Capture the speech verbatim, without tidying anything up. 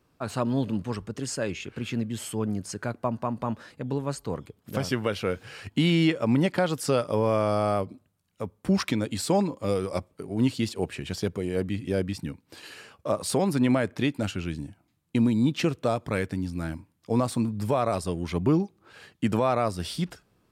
А сам, ну, думаю, боже, потрясающе. Причины бессонницы, как пам-пам-пам. Я был в восторге. Спасибо да. большое. И мне кажется, Пушкин и сон, у них есть общее. Сейчас я, я объясню. Сон занимает треть нашей жизни. И мы ни черта про это не знаем. У нас он два раза уже был, и два раза хит.